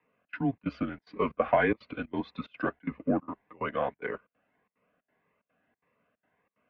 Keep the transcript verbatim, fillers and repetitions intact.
Cultural dissonance of the highest and most destructive order going on there.